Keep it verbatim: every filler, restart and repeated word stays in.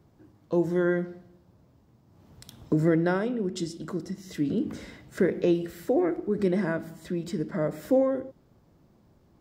over, over nine, which is equal to three. For a four, we're going to have three to the power of four